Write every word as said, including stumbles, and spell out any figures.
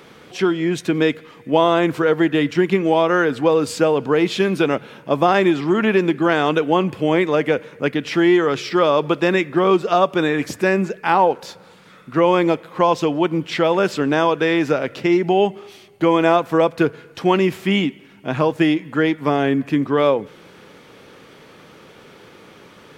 Used to make wine for everyday drinking water as well as celebrations, and a, a vine is rooted in the ground at one point like a like a tree or a shrub, but then it grows up and it extends out, growing across a wooden trellis, or nowadays a cable going out for up to twenty feet. A healthy grapevine can grow.